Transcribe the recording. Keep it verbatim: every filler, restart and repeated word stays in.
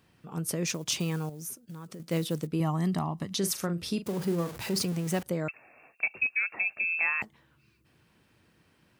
on social channels, not that those are the be all end all, but just from people who are posting things up there.